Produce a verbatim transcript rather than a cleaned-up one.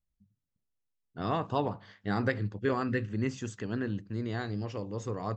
اه طبعا. يعني عندك امبابي وعندك فينيسيوس كمان، الاثنين يعني ما شاء الله سرعات